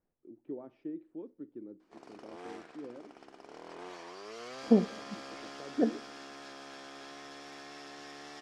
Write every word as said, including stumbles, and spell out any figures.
o que eu achei que fosse, porque na descrição tava falando que era.